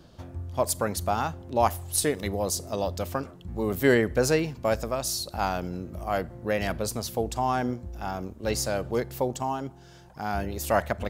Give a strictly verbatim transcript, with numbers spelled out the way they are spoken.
Hot Spring Spa, life certainly was a lot different. We were very busy, both of us. Um, I ran our business full time, um, Lisa worked full time. Uh, you throw a couple of